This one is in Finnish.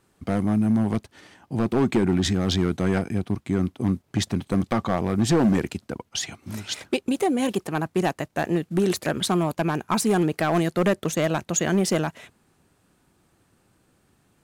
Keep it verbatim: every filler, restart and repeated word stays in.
päivään nämä ovat, ovat oikeudellisia asioita ja, ja Turkki on, on pistänyt tämän taka-alla, niin se on merkittävä asia mielestäni. M- miten merkittävänä pidät, että nyt Billström sanoo tämän asian, mikä on jo todettu siellä tosiaan niin siellä